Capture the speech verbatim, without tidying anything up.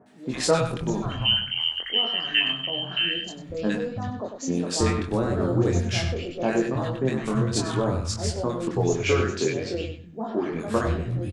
Exato. And the same planner which, had it not been for Missus Wright's comfortable assurances, would have been frightening me.